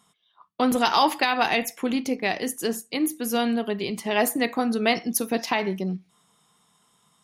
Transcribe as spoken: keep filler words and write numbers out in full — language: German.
Unsere Aufgabe als Politiker ist es, insbesondere die Interessen der Konsumenten zu verteidigen.